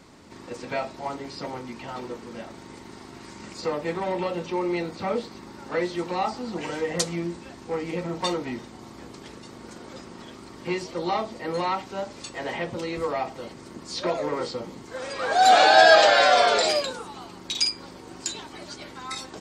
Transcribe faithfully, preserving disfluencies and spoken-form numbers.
It's about finding someone you can't live without. So if everyone would like to join me in the toast, raise your glasses or whatever have you, what you have in front of you. Here's to love and laughter and a happily ever after. Scott and Larissa.